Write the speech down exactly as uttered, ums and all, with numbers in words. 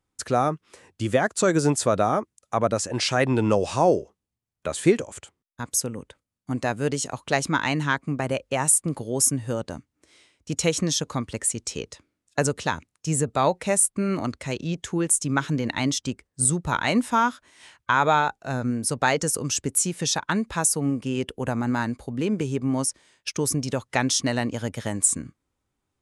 Ist klar, die Werkzeuge sind zwar da, aber das entscheidende Know-how, das fehlt oft. Absolut. Und da würde ich auch gleich mal einhaken bei der ersten großen Hürde. Die technische Komplexität. Also klar, diese Baukästen und K I-Tools, die machen den Einstieg super einfach, aber ähm, sobald es um spezifische Anpassungen geht oder man mal ein Problem beheben muss, stoßen die doch ganz schnell an ihre Grenzen.